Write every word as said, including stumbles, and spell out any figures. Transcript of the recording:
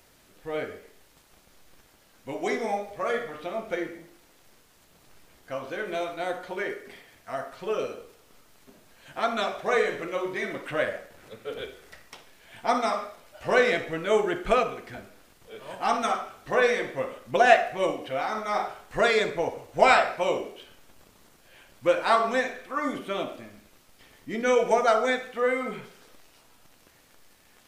to pray. But we won't pray for some people because they're not in our clique, our club. I'm not praying for no Democrat. I'm not praying for no Republican. I'm not praying for black folks. Or I'm not praying for white folks. But I went through something. You know what I went through?